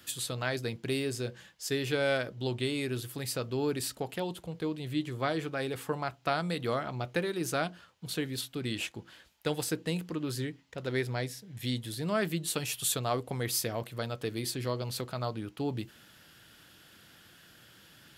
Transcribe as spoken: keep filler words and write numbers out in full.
institucionais da empresa, seja blogueiros, influenciadores, qualquer outro conteúdo em vídeo vai ajudar ele a formatar melhor, a materializar um serviço turístico. Então, você tem que produzir cada vez mais vídeos. E não é vídeo só institucional e comercial que vai na T V e você joga no seu canal do YouTube.